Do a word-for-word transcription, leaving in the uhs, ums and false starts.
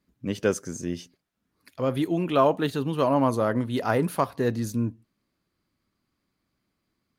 Nicht das Gesicht. Aber wie unglaublich, das muss man auch noch mal sagen, wie einfach der diesen